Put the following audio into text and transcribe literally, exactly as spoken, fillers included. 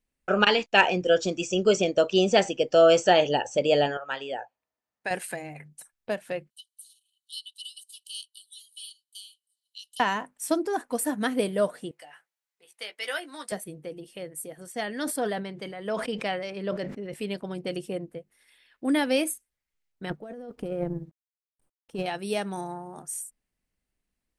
Normal está entre ochenta y cinco y ciento quince, así que todo esa es la, sería la normalidad. Perfecto, perfecto. Ah, son todas cosas más de lógica, ¿viste? Pero hay muchas inteligencias, o sea, no solamente la lógica de- es lo que te define como inteligente. Una vez me acuerdo que, que habíamos